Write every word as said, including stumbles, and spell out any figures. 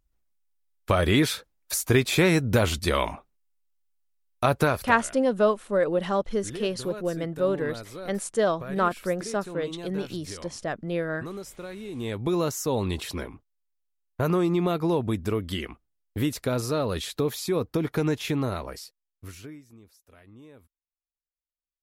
Париж встречает дождем. От автора. Casting a vote for it would help his case with women voters and still not bring suffrage in the East a step nearer. Но настроение было солнечным. Оно и не могло быть другим, ведь казалось, что все только начиналось. В жизни, в стране...